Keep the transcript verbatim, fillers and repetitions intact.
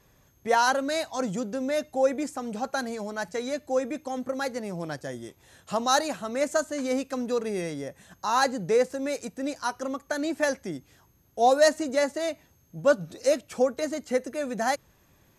प्यार में और युद्ध में कोई भी समझौता नहीं होना चाहिए, कोई भी कॉम्प्रोमाइज नहीं होना चाहिए। हमारी हमेशा से यही कमजोरी रही है। आज देश में इतनी आक्रामकता नहीं फैलती। ओवैसी जैसे बस एक छोटे से क्षेत्र के विधायक